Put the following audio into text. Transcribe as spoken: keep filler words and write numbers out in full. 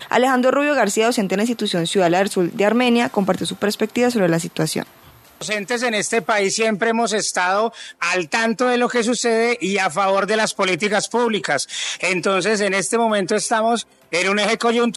Alejandro Rubio García, docente en la institución Ciudad del Sur de Armenia, compartió su perspectiva sobre la situación. Docentes en este país siempre hemos estado al tanto de lo que sucede y a favor de las políticas públicas. Entonces, en este momento estamos en un eje coyuntural